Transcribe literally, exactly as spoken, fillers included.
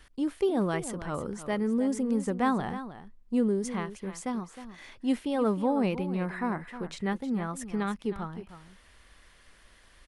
You feel, I suppose, that in losing Isabella, you lose half yourself. You feel a void in your heart which nothing else can occupy.